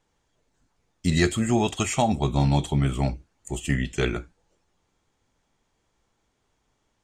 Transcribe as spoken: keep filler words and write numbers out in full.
Il y a toujours votre chambre dans notre maison, poursuivit-elle.